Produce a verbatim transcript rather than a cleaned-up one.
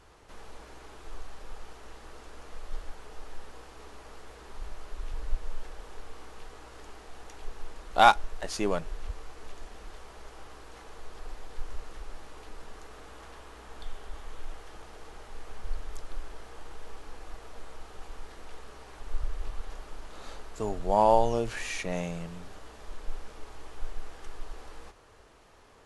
Ah, I see one. The wall of shame.